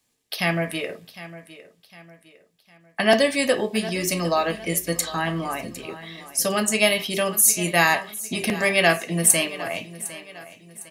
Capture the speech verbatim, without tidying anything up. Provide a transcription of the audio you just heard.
camera view, camera view, camera view. Another view that we'll be Another using a lot of is the timeline view. So once again, if you don't see that, you can bring it up in the same way.